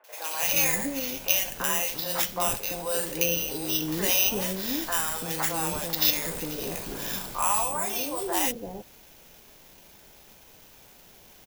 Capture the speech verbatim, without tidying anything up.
On my hair, and I just thought it was a neat thing, um, and so I wanted to share it with you. Alrighty, well that